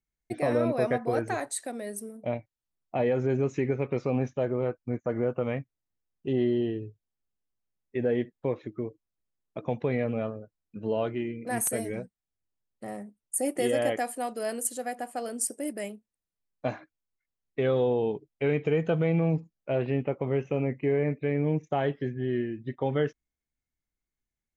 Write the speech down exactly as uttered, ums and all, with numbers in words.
e falando Legal, é uma qualquer boa coisa. tática mesmo. É. Aí às vezes eu sigo essa pessoa no Instagram, no Instagram também, e, e daí, pô, fico acompanhando ela, né? Vlog e Ah, Instagram. cer- é, E certeza que é, até o final do ano você já vai estar falando super bem. eu, eu entrei também num, a gente tá conversando aqui, eu entrei num site de, de conversar.